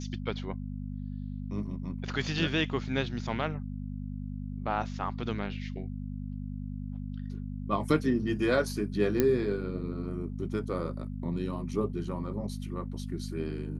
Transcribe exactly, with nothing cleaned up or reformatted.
speed pas, tu vois. Mmh, mmh, Parce que si j'y vais et qu'au final je m'y sens mal, bah c'est un peu dommage, je trouve. Bah, en fait, l'i- l'idéal, c'est d'y aller euh, peut-être à- en ayant un job déjà en avance, tu vois, parce que c'est